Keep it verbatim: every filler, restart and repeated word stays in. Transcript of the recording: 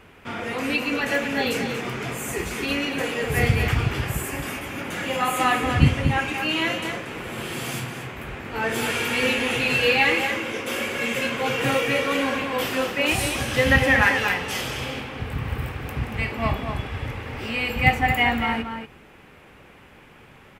Mummy की मदद नहीं, टीवी बंद पहले पापा ड्यूटी पे आ चुके हैं और मेरी ड्यूटी ये है इनकी कॉपियों पे, दोनों की कॉपियों पे जल्द चढ़ाना है। देखो ये कैसा टाइम है।